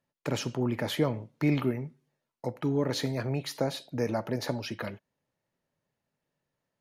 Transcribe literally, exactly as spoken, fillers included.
Tras su publicación, "Pilgrim" obtuvo reseñas mixtas de la prensa musical.